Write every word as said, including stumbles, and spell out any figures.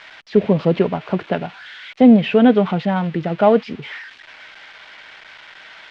是混合酒吧 cocktail 吧，像你说那种好像比较高级。